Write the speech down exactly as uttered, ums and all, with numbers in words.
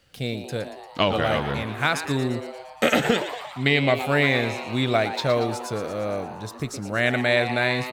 King Tut. Okay, but like okay. In high school, me and my friends, we like chose to uh, just pick some random ass names